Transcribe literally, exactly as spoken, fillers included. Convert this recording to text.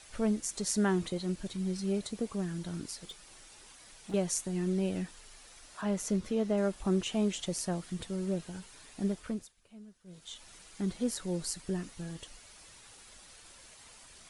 Prince dismounted and, putting his ear to the ground, answered, "Yes, they are near." Hyacinthia thereupon changed herself into a river, and the prince became a bridge, and his horse a blackbird.